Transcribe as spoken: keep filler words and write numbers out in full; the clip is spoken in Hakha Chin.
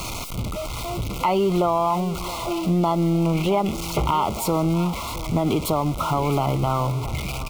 Ei lawng nan rianh ahcun nan i cawm kho lai lo.